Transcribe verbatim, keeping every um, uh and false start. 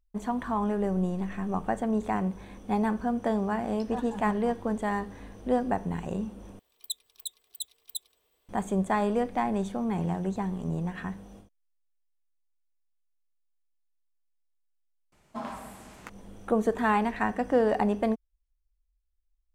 ช่องท้องเร็วๆนี้นะคะหมอก็จะมีการแนะนำเพิ่มเติมว่าเอ๊ะวิธีการเลือกควรจะเลือกแบบไหนตัดสินใจเลือกได้ในช่วงไหนแล้วหรือยังอย่างนี้นะคะกลุ่มสุดท้ายนะคะก็คืออันนี้เป็น